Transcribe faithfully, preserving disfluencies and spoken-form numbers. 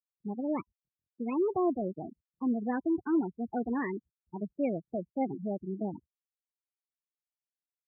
Nevertheless, he rang the bell bravely, and was welcomed almost with open arms by the serious faced servant who opened the door.